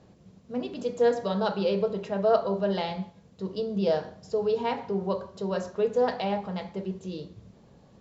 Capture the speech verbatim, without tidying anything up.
Many visitors will not be able to travel overland to India so we have to work towards greater air connectivity